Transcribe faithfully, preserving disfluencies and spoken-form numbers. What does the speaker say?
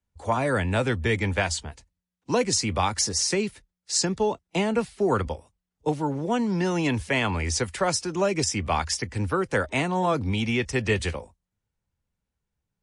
Require another big investment. LegacyBox is safe, simple, and affordable. Over one million families have trusted LegacyBox to convert their analog media to digital.